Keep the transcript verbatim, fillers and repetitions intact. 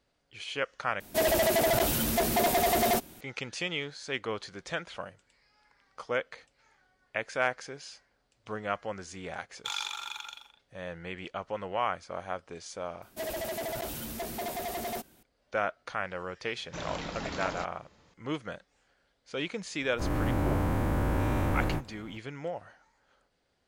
your ship kind of. You can continue, say go to the tenth frame. Click X-axis, bring up on the Z-axis, and maybe up on the Y. So I have this uh, that kind of rotation. I mean that uh, movement. So you can see that it's pretty cool. I can do even more.